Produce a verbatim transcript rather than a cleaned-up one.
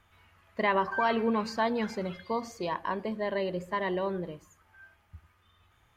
Trabajó algunos años en Escocia antes de regresar a Londres.